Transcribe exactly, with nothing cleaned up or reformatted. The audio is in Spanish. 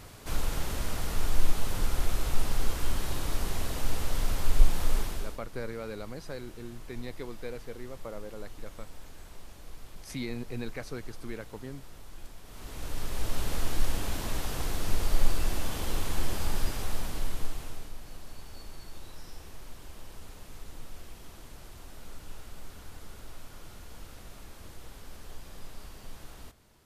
La parte de arriba de la mesa, él, él tenía que voltear hacia arriba para ver a la jirafa, si en, en el caso de que estuviera comiendo.